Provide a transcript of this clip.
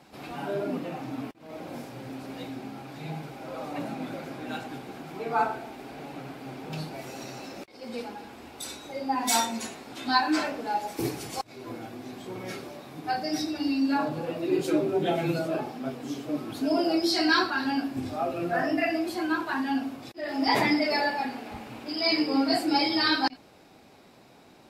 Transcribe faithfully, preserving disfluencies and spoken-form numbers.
மூணு நிமிஷம் தான் பண்ணணும், ரெண்டரை நிமிஷம் தான் பண்ணணும். ரெண்டு வேலை பண்ணணும். இல்லை எனக்கு ரொம்ப ஸ்மெல்லாம்